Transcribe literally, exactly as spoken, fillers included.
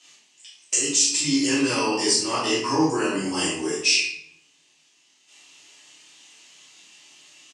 H T M L is not a programming language.